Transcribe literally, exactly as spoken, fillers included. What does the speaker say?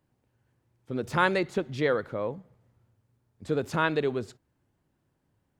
From the time they took Jericho until the time that it was